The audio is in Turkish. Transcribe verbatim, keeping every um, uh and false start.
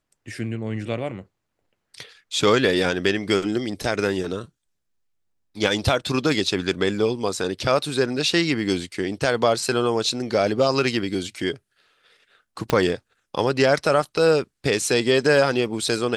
Düşündüğün oyuncular var mı? Şöyle yani benim gönlüm Inter'den yana. Ya Inter turu da geçebilir belli olmaz. Yani kağıt üzerinde şey gibi gözüküyor. Inter Barcelona maçının galibi alır gibi gözüküyor kupayı. Ama diğer tarafta P S G'de hani bu sezon